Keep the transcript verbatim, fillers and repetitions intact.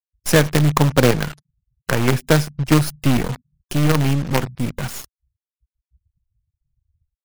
certe mi comprena, kaj estas ĵus tio, kio min mortigas.